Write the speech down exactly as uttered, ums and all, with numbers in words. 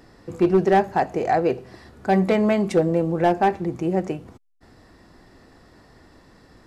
પિલુદ્રા ખાતે આવેલ કન્ટેનમેન્ટ ઝોનની મુલાકાત લીધી હતી।